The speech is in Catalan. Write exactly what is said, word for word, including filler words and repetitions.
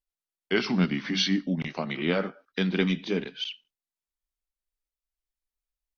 És un edifici unifamiliar entre mitgeres.